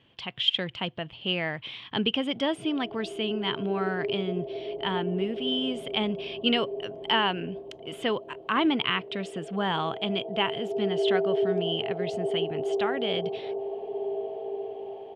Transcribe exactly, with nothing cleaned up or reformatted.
texture type of hair, um, because it does seem like we're seeing that more in uh, movies. And you know, um, so I'm an actress as well, and it, that has been a struggle for me ever since I even started